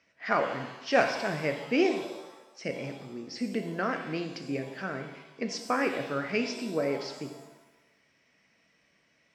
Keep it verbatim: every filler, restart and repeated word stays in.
"How unjust I have been!" said Aunt Louise, who did not need to be unkind, in spite of her hasty way of speaking.